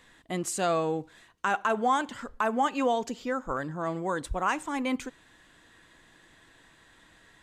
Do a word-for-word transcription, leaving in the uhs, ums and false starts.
And so I, I want her, I want you all to hear her in her own words. What I find interesting